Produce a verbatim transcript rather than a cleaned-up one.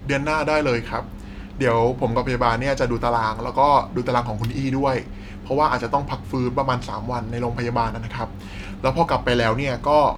เดือนหน้าได้เลยครับเดี๋ยวผมกับพยาบาลเนี่ยจะดูตารางแล้วก็ดูตารางของคุณอี้ด้วยเพราะว่าอาจจะต้องพักฟื้นประมาณสามวันในโรงพยาบาลนะครับแล้วพอกลับไปแล้วเนี่ยก็